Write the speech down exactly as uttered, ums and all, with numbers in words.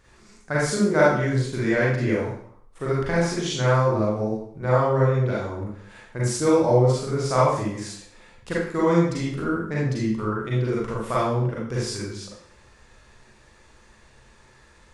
I soon got used to the ideal, for the passage now level, now running down, and still always to the southeast, kept going deeper and deeper into the profound abysses